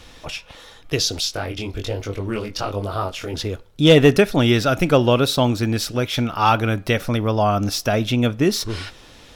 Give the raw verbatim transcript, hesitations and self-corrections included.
Gosh, there's some staging potential to really tug on the heartstrings here. Yeah, there definitely is. I think a lot of songs in this selection are going to definitely rely on the staging of this. Mm-hmm.